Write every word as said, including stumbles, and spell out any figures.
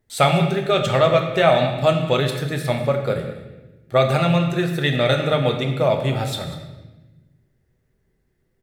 ସାମୁଦ୍ରିକ ଝଡ଼ବାତ୍ୟା ଅମ୍ଫନ ପରିସ୍ଥିତି ସମ୍ପର୍କରେ ପ୍ରଧାନମନ୍ତ୍ରୀ ଶ୍ରୀ ନରେନ୍ଦ୍ର ମୋଦୀଙ୍କ ଅଭିଭାଷଣ ।